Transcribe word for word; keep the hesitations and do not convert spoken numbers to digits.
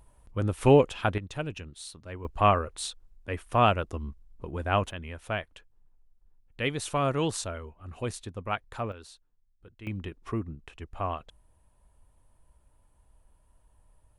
When the fort had intelligence that they were pirates, they fired at them, but without any effect. Davis fired also, and hoisted the black colours, but deemed it prudent to depart.